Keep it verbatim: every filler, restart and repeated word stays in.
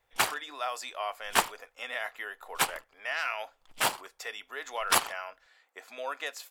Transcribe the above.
pretty lousy offense with an inaccurate quarterback. Now, with Teddy Bridgewater in town, if Moore gets